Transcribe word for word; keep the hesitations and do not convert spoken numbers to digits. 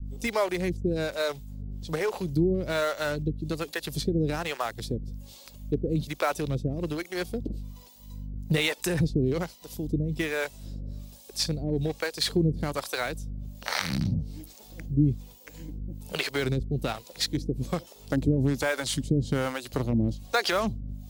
Timo die heeft uh, uh, heel goed door uh, uh, dat, je, dat, dat je verschillende radiomakers hebt. Je hebt er eentje die praat heel nasaal, dat doe ik nu even. Nee, je hebt... Uh, sorry hoor, dat voelt in één keer... Uh, het is een oude mop, hè. Het is groen en het gaat achteruit. Die. Die gebeurde net spontaan. Excuus daarvoor. Dankjewel voor je tijd en succes uh, met je programma's. Dankjewel.